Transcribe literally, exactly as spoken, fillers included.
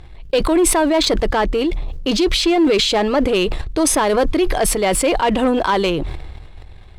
एकोणिसाव्या शतकातील इजिप्शियन वेश्यांमध्ये तो सार्वत्रिक असल्याचे आढळून आले.